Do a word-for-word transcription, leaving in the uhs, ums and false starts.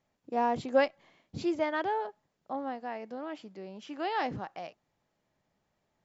ya she going she's another oh-my-god I don't know what she doing she going out with her ex